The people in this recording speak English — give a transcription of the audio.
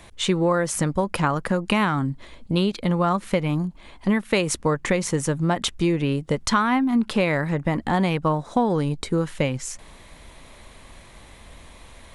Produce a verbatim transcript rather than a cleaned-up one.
She wore a simple calico gown, neat and well-fitting, and her face bore traces of much beauty that time and care had been unable wholly to efface.